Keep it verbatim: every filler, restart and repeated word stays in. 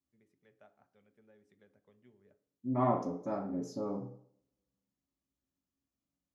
en bicicleta hasta una tienda de bicicletas con lluvia. No, total, eso.